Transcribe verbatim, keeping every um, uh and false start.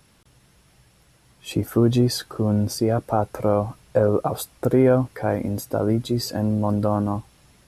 Ŝi fuĝis kun sia patro el Aŭstrio kaj instaliĝis en Londono.